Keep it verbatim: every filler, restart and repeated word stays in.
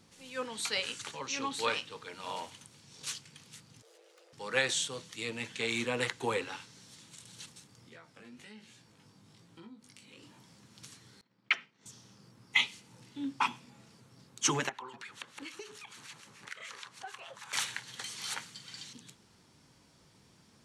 Yo no sé. Por yo supuesto no sé. que no. Por eso tienes que ir a la escuela y aprender. Okay. Hey, vamos. Súbete al columpio.